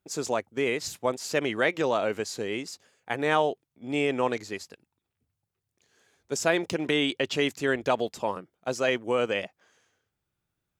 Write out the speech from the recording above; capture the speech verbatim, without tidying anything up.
like this, once semi-regular overseas, are now near non-existent. The same can be achieved here in double time, as they were there.